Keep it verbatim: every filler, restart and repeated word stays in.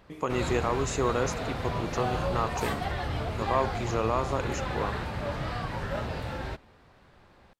Poniewierały się resztki potłuczonych naczyń, kawałki żelaza i szkła.